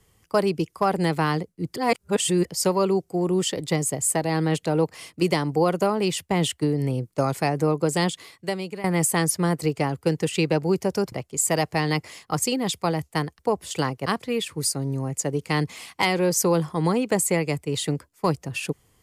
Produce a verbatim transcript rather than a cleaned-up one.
Karibik karnevál, ütősű, szavaló kórus, jazzes szerelmes dalok, vidám bordal és pezsgő népdalfeldolgozás, de még reneszánsz madrigál köntösébe bújtatott rekis szerepelnek a színes palettán popsláger április huszonnyolcadikán. Erről szól a mai beszélgetésünk, folytassuk.